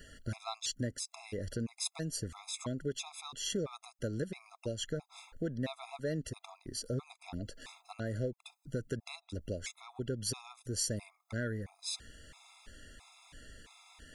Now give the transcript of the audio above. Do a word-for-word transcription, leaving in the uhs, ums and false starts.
I lunched next day at an expensive restaurant which I felt sure that the living Laploshka would never have entered on his own account, and I hoped that the dead Laploshka would observe the same barriers.